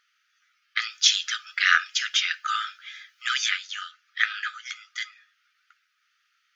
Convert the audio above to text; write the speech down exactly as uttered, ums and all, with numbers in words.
Anh chỉ thông cảm cho trẻ con, nó dại dột, ăn nói linh tinh.